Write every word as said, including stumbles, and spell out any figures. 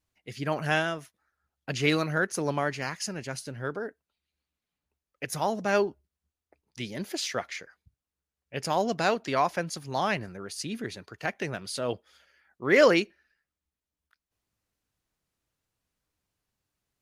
If you don't have a Jalen Hurts, a Lamar Jackson, a Justin Herbert, it's all about the infrastructure. It's all about the offensive line and the receivers and protecting them. So really,